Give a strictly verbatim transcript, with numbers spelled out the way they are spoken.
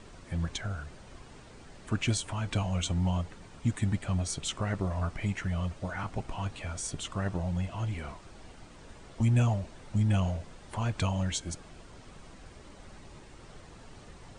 in return. For just five dollars a month, you can become a subscriber on our Patreon or Apple Podcasts subscriber-only audio. We know, we know, five dollars is